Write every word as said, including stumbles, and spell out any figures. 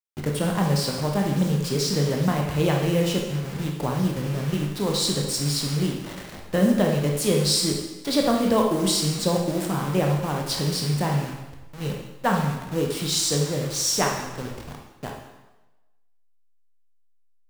一个专案的时候，在里面你结识的人脉、培养 leadership 的能力、管理的能力、做事的执行力等等，你的见识，这些东西都无形中无法量化的成型在你里面，让你可以去胜任下一个挑战。